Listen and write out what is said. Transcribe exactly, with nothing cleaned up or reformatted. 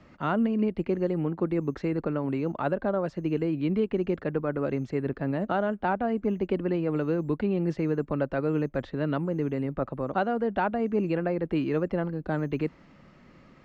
ஆன்லைன்லேயே டிக்கெட்களை முன்கூட்டியே புக் செய்து கொள்ள முடியும். அதற்கான வசதிகளை இந்திய கிரிக்கெட் கட்டுப்பாட்டு வாரியம் செய்திருக்காங்க. ஆனால் டாடா ஐபிஎல் டிக்கெட் விலை எவ்வளவு, புக்கிங் எங்கு செய்வது போன்ற தகவல்களை பற்றி தான் நம்ம இந்த வீடியோலையும் பார்க்க போறோம். அதாவது டாடா ஐபிஎல் இரண்டாயிரத்தி இருபத்தி நான்குக்கான டிக்கெட்